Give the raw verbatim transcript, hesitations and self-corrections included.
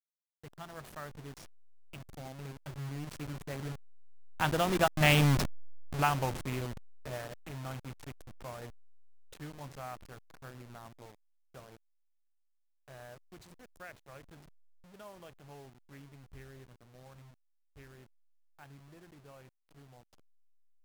they kind of refer to this informally as New City Stadium, and it only got named Lambeau Field uh, in nineteen sixty-five, two months after Curly Lambeau died, uh, which is a bit fresh, right? Because you know, like the whole grieving period and the mourning period, and he literally died two months